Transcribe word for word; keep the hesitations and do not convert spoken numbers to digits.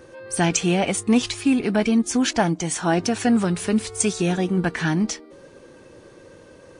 Seither ist nicht viel über den Zustand des heute fünfundfünfzigjährigen bekannt.